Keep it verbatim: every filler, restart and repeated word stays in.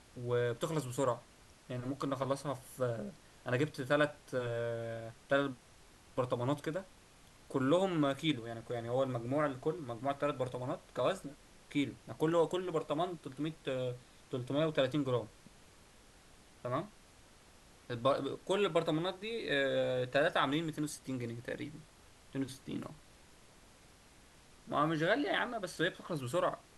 وبتخلص بسرعة. يعني ممكن نخلصها في، انا جبت ثلاث ثلاث برطمانات كده، كلهم كيلو يعني. يعني هو المجموع الكل مجموع ثلاث برطمانات كوزن كيلو يعني. كل كل برطمان تلتمية آه، تلتمية وتلاتين جرام. تمام. الب... كل البرطمانات دي آه، تلاتة عاملين ميتين وستين جنيه تقريبا. ميتين وستين اه. ما هو مش غالية يا عم، بس هي بتخلص بسرعة.